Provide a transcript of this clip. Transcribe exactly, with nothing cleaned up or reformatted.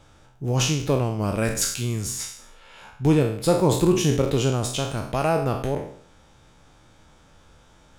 Washingtonom a Redskins. Budem celkom stručný, pretože nás čaká parádna por...